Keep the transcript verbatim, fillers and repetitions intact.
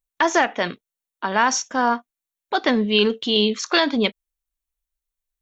A zatem Alaska, potem wilki, wsklętnie